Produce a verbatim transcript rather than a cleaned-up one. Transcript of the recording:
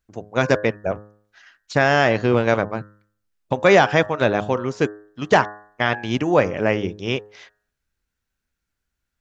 ผมก็จะเป็นแบบใช่คือเหมันก็แบบว่าผมก็อยากให้คนหลายๆคนรู้สึกรู้จักงานนี้ด้วยอะไรอย่างนี้